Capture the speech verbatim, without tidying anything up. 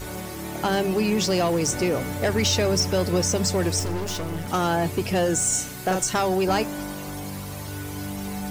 Um, we usually always do. Every show is filled with some sort of solution uh, because that's how we like